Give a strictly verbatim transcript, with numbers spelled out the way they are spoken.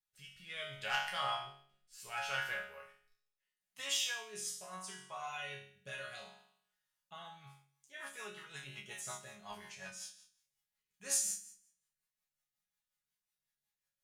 vpn.com slash ifanboy. This show is sponsored by BetterHelp. Um, you ever feel like you really need to get something off your chest? This is